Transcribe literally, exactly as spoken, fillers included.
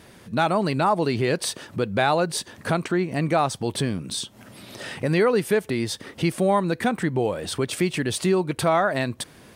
Not only novelty hits, but ballads, country, and gospel tunes. In the early fifties, he formed the Country Boys, which featured a steel guitar and